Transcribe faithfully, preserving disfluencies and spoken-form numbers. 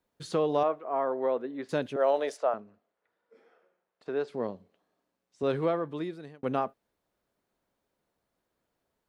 You so loved our world that you sent your only Son to this world, so that whoever believes in him would not